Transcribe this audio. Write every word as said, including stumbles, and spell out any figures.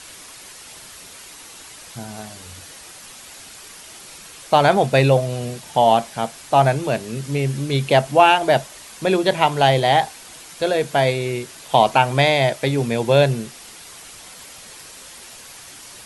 ใช่ตอนนั้นผมไปลงคอร์สครับตอนนั้นเหมือนมีมีแก็ปว่างแบบไม่รู้จะทำอะไรแล้วก็เลยไปขอตังค์แม่ไปอยู่เมลเบิร์น